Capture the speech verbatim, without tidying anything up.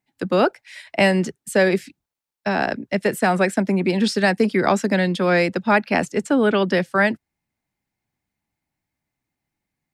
the book. And so if uh, if it sounds like something you'd be interested in, I think you're also going to enjoy the podcast. It's a little different.